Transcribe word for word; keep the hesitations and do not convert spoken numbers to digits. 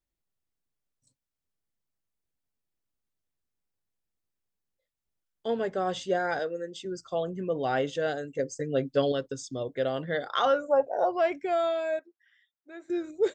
Oh my gosh, yeah. And then she was calling him Elijah and kept saying like, "Don't let the smoke get on her." I was like, "Oh my God, this is."